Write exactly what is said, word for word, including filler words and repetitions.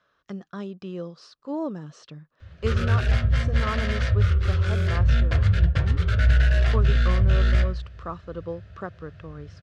An ideal schoolmaster is not synonymous with the headmaster of Eton or the owner of the most profitable preparatory school.